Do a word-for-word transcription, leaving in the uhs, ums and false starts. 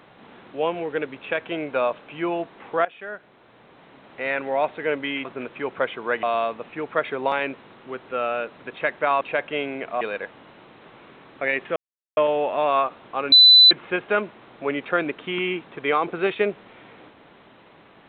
One, we're going to be checking the fuel pressure, and we're also going to be using the fuel pressure regulator. Uh, the fuel pressure lines with the, the check valve checking uh, regulator. Okay, so, so uh, on a good system, when you turn the key to the on position,